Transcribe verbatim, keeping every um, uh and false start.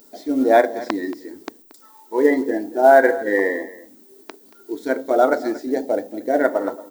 de arte y ciencia. Voy a intentar eh, usar palabras sencillas para explicarla para las